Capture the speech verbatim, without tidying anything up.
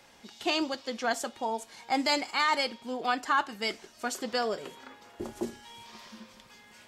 came with the dresser pulls, and then added glue on top of it for stability.